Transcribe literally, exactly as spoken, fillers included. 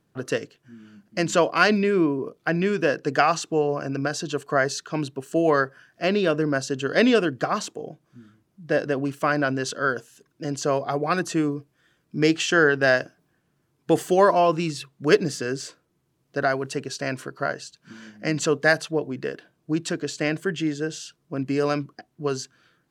to take. Mm-hmm. And so I knew I knew that the gospel and the message of Christ comes before any other message or any other gospel mm-hmm. that, that we find on this earth. And so I wanted to make sure that before all these witnesses that I would take a stand for Christ. Mm-hmm. And so that's what we did. We took a stand for Jesus when B L M was